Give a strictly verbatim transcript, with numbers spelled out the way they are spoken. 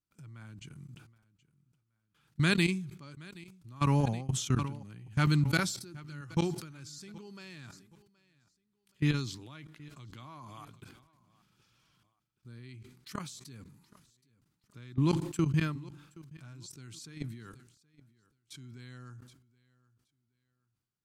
imagined. Many, but many, not all, certainly, have invested their hope in a single man. He is like a god. They trust him. They look to him as their Savior, to their